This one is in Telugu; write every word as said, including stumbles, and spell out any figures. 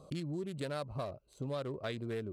ఈ ఊరి జనాభా సుమారు ఐదు వేలు.